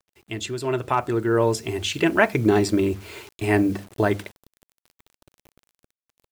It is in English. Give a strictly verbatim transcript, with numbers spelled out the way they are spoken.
And she was one of the popular girls, and she didn't recognize me. And, like,